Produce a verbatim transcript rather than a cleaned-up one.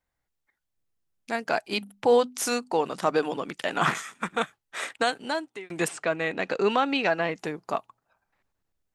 なんか一方通行の食べ物みたいな。な、なんて言うんですかね。なんか旨味がないというか。